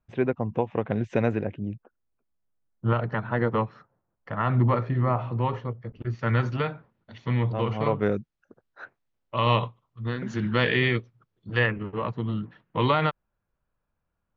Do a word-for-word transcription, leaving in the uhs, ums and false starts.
تلاتة ده كان طفرة، كان لسه نازل أكيد. لا كان حاجة تحفة. كان عنده بقى فيه بقى حداشر كانت لسه نازلة يا نهار ألفين وحداشر. أبيض. اه ننزل بقى ايه، لعب بقى طول. والله انا